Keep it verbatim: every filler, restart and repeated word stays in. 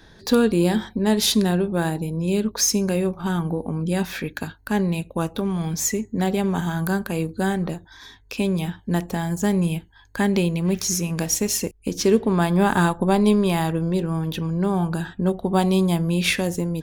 Victoria narishi Nalubaale niyo erikusingayo obuhango omuri Africa kandi neekwata omu nsi nari amahanga nka Uganda, Kenya na Tanzania kandi einemu ekizingasese ekirikumanywa ahakuba n'emyaro mirungi munonga n'okuba n'enyamiishwa z'emiti.